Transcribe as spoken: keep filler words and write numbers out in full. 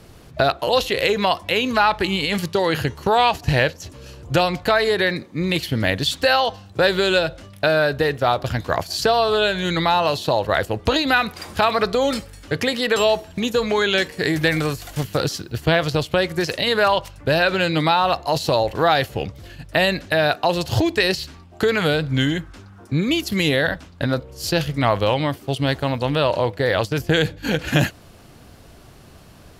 Uh, als je eenmaal één wapen in je inventory gecraft hebt, dan kan je er niks meer mee. Dus stel, wij willen uh, dit wapen gaan craften. Stel, we willen nu een normale assault rifle. Prima, gaan we dat doen. Dan klik je erop. Niet zo moeilijk. Ik denk dat het vrij vanzelfsprekend is. En jawel, we hebben een normale assault rifle. En uh, als het goed is, kunnen we nu niet meer... En dat zeg ik nou wel, maar volgens mij kan het dan wel. Oké, okay, als dit...